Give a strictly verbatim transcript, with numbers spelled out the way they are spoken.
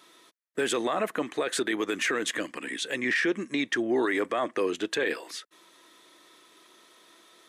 There's a lot of complexity with insurance companies, and you shouldn't need to worry about those details.